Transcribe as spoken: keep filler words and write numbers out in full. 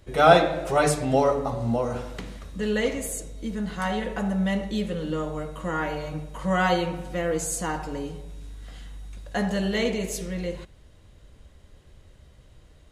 The guy cries more and more. The ladies even higher and the men even lower, crying, crying very sadly. And the ladies really